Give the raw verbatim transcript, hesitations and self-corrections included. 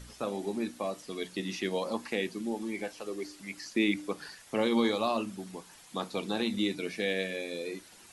stavo come il pazzo perché dicevo ok, tu mi hai cacciato questi mixtape, però io voglio l'album, ma tornare indietro, cioè